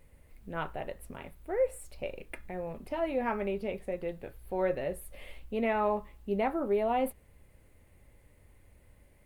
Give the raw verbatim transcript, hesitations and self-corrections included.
Not that it's my first take. I won't tell you how many takes I did before this. You know, you never realize